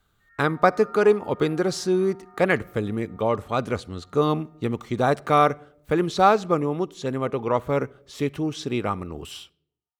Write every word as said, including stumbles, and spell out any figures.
اَمہِ پتہٕ کٔر أمۍ اُپیندرَس سۭتۍ کننڑ فلم گاڈ فادرَس منٛز کٲم، ییٚمیُک ہدایت کار، فلم ساز بنٛیوٚومُت سنیماٹوگرافر سیتھو سری رامن اوس۔